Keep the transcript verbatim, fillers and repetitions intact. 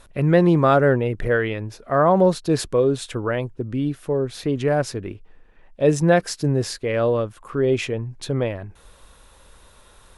and many modern apiarians are almost disposed to rank the bee for sagacity as next in the scale of creation to man.